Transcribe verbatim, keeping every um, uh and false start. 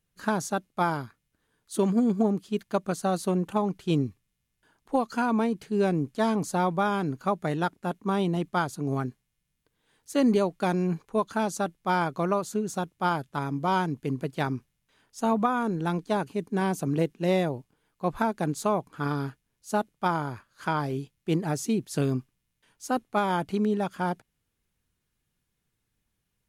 ฆ่าสัตว์ป่าสมรู้ร่วมคิดกับประชาชนท้องถิ่นพวกค้าไม้เถื่อนจ้างชาวบ้านเข้าไปลักตัดไม้ในป่าสงวนเส้นเดียวกันพวกค้าสัตว์ป่าก็เลาะซื้อสัตว์ป่าตามบ้านเป็นประจำชาวบ้านหลังจากเฮ็ดนาสำเร็จแล้วก็พากันซอกหาสัตว์ป่าขายเป็นอาชีพเสริมสัตว์ป่าที่มีราคา